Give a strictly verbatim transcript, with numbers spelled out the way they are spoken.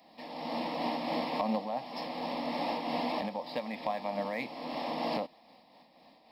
on the left and about seventy-five on the right. So